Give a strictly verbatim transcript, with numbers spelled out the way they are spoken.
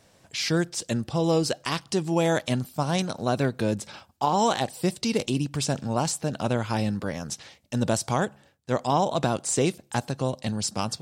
Shirts and polos, activewear, and fine leather goods, all at fifty to eighty percent less than other high-end brands. And the best part? They're all about safe, ethical, and responsible